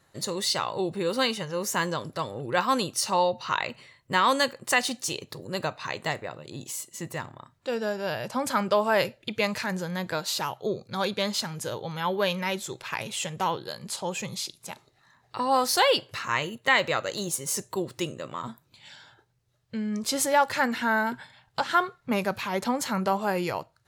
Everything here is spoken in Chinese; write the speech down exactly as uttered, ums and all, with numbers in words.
出小物，比如说你选出三种动物，然后你抽牌，然后那个再去解读那个牌代表的意思，是这样吗？对对对，通常都会一边看着那个小物，然后一边想着我们要为那一组牌选到人抽讯息这样。哦，所以牌代表的意思是固定的吗？嗯，其实要看它，呃，它每个牌通常都会有